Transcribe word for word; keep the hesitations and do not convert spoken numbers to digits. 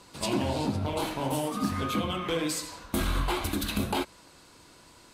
Oh, oh, oh, oh, the drum and bass.